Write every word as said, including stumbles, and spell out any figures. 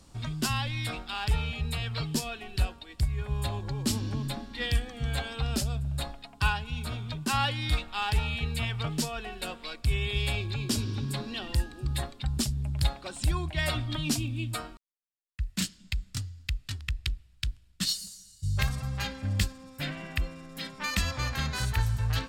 I, I never fall in love with you, girl. I, I, I never fall in love again, no. Cause you gave me